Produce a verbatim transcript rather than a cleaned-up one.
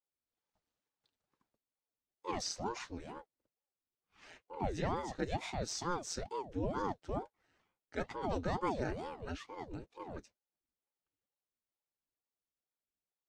И слышал я, один сходивший с солнца и думал о том, как много влияния нашли одной природе.